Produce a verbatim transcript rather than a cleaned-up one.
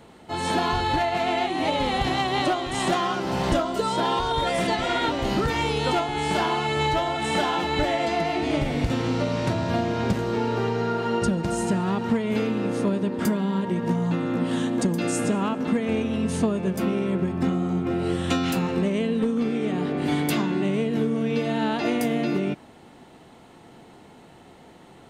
For the miracle, hallelujah, hallelujah, and